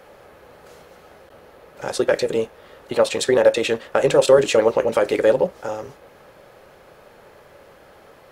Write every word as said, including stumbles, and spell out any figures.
uh, sleep activity, you can also change screen adaptation. Uh, internal storage is showing one point one five gig available. Um,